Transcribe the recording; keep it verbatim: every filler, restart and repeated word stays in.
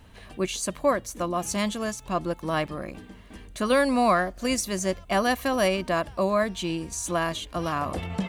which supports the Los Angeles Public Library. To learn more, please visit L F L A dot org slash allowed.